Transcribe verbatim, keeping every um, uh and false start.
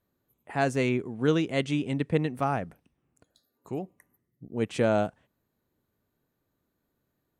has a really edgy, independent vibe. Cool. Which uh,